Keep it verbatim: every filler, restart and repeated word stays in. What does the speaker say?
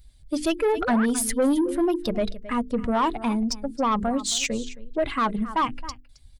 The figure of Annie swinging from a gibbet at the broad end of Lombard Street would have an effect.